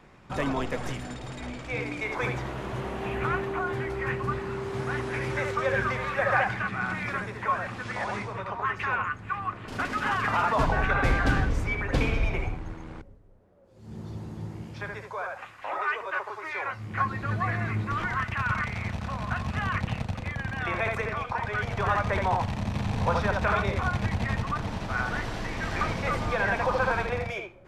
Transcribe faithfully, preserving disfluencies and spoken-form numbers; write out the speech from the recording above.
Le ravitaillement est actif. L'unité est détruite. Essayez le début de l'attaque. Rendez-vous à votre position. Rapport confirmé. Cible éliminée. Chef d'escouade, rendez-vous à votre position. Les raids ennemis couvrent les lignes de ravitaillement. Recherche terminée. L'unité signale un accrochage avec l'ennemi.